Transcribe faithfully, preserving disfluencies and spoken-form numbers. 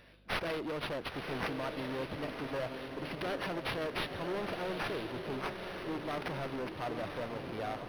stay at your church because you might be really connected there. But if you don't have a church, come along to A M C because we'd love to have you as part of our family here.